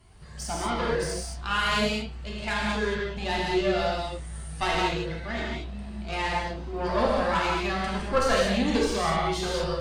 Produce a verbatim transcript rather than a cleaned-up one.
some others, I encountered the idea of fighting the brain. And moreover, I encountered, of course I knew the song,